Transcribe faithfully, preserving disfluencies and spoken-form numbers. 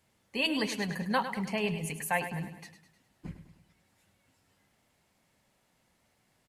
The Englishman could not contain his excitement.